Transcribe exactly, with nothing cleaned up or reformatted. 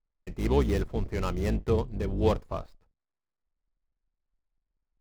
y el funcionamiento de WordFast.